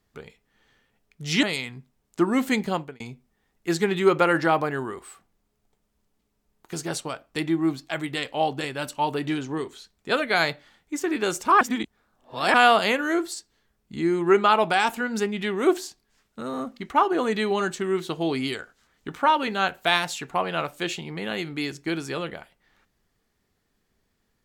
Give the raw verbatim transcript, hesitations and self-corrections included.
Jane, the roofing company, is going to do a better job on your roof. Because guess what? They do roofs every day, all day. That's all they do is roofs. The other guy, he said he does tile, tile and roofs. You remodel bathrooms and you do roofs. Uh, you probably only do one or two roofs a whole year. You're probably not fast. You're probably not efficient. You may not even be as good as the other guy.